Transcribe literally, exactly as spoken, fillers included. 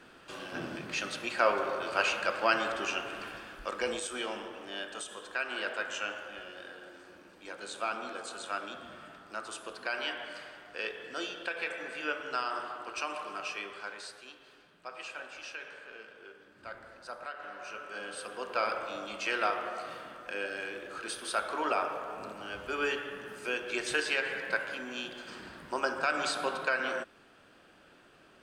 Ksiądz Michał, wasi kapłani, którzy organizują to spotkanie. Ja także jadę z wami, lecę z wami na to spotkanie. No i tak jak mówiłem na początku naszej Eucharystii, papież Franciszek tak zapragnął, żeby sobota i niedziela Chrystusa Króla były w diecezjach takimi momentami spotkań